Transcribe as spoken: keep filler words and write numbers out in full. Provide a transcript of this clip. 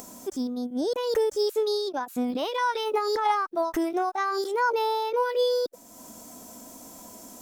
君にメイクキスに忘れられないから僕の愛のメモリー